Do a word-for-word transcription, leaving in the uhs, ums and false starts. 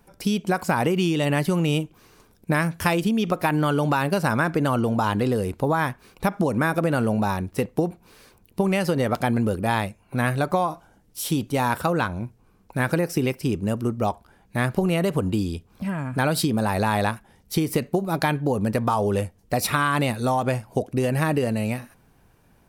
ที่รักษาได้ดีเลยนะช่วงนี้นะใครที่มีประกันนอนโรงพยาบาลก็สามารถไปนอนโรงพยาบาลได้เลยเพราะว่าถ้าปวดมากก็ไปนอนโรงพยาบาลเสร็จปุ๊บพวกนี้ส่วนใหญ่ประกันมันเบิกได้นะแล้วก็ฉีดยาเข้าหลังนะเขาเรียก selective nerve root block นะพวกนี้ได้ผลดีนะเราฉีดมาหลายรายละฉีดเสร็จปุ๊บอาการปวดมันจะเบาเลยแต่ชาเนี่ยรอไปหกเดือนห้าเดือนอะไรเงี้ย